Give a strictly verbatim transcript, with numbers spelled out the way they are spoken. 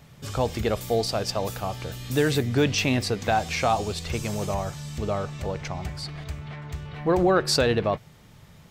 Difficult to get a full-size helicopter. There's a good chance that that shot was taken with our, with our electronics. We're, we're excited about